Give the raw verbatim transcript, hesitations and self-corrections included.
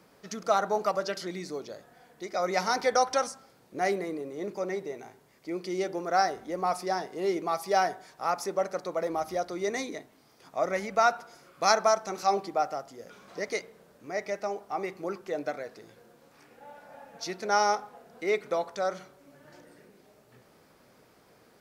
Institute का अरबों का बजट रिलीज़ हो जाए, ठीक है। और यहाँ के डॉक्टर्स नहीं नहीं नहीं इनको नहीं देना है, क्योंकि ये गुमराह, ये माफियाएँ, ये माफिया हैं, आपसे बढ़कर तो बड़े माफिया तो ये नहीं है। और रही बात, बार बार तनख्वाहों की बात आती है। देखिए, मैं कहता हूँ हम एक मुल्क के अंदर रहते हैं, जितना एक डॉक्टर